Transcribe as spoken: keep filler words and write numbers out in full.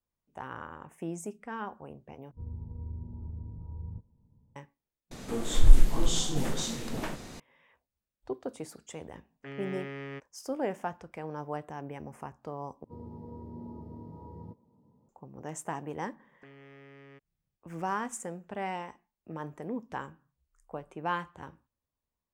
fisica o impegno. Tutto ci succede, quindi solo il fatto che una volta abbiamo fatto comoda e stabile va sempre mantenuta, coltivata,